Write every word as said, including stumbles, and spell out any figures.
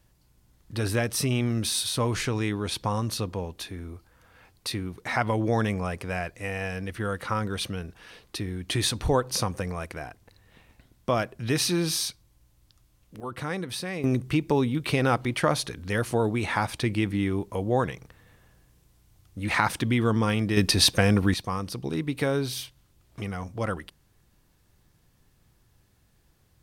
Does that seem socially responsible to to have a warning like that? And if you're a congressman, to to support something like that? But this is, we're kind of saying, people, you cannot be trusted. Therefore, we have to give you a warning. You have to be reminded to spend responsibly because, you know, what are we?